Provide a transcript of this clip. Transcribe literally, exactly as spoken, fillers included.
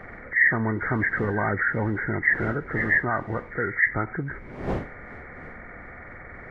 someone comes to a live show and can't stand it because it's not what they expected.